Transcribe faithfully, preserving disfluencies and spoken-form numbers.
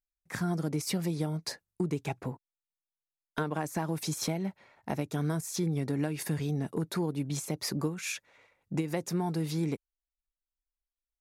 craindre des surveillantes ou des capots. Un brassard officiel, avec un insigne de Läuferin autour du biceps gauche, des vêtements de ville